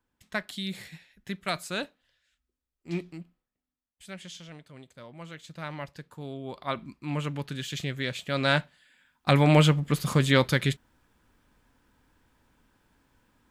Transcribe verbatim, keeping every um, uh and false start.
takich, tej pracy, przyznam się szczerze, mi to uniknęło. Może jak czytałem artykuł, albo może było to gdzieś wcześniej wyjaśnione, albo może po prostu chodzi o to jakieś